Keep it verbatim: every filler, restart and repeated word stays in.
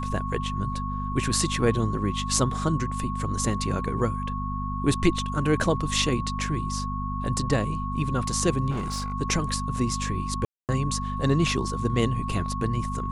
that regiment, which was situated on the ridge some hundred feet from the Santiago Road, was pitched under a clump of shade trees, and today, even after seven years, the trunks of these trees bear names and initials of the men who camped beneath them.